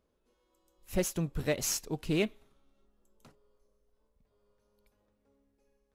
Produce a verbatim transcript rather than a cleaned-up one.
Festung Brest, okay.